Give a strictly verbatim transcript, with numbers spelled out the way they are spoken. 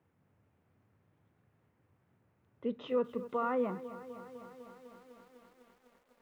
ты че тупая